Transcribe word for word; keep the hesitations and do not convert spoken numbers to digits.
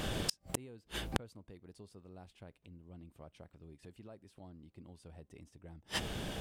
Theo's personal pick, but it's also the last track in the running for our track of the week. So if you like this one, you can also head to Instagram